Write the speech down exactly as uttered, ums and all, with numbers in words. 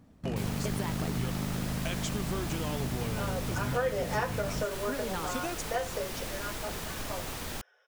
Exactly. Yep. Extra virgin olive oil. Uh, I heard it after I started working really on the message, and I thought, oh.